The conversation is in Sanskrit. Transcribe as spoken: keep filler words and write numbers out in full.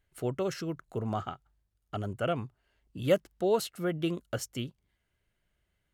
फोटोशूट् कुर्मः अनन्तरं यत् पोस्ट् वेड्डिङ्ग् अस्ति